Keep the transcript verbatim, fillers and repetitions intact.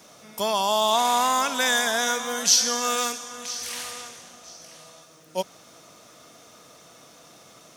قالب شد